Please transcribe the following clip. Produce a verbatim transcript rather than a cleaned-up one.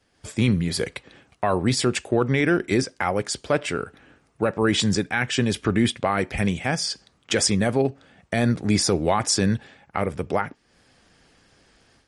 theme music. Our research coordinator is Alex Pletcher. Reparations in Action is produced by Penny Hess, Jesse Neville, and Lisa Watson out of the Black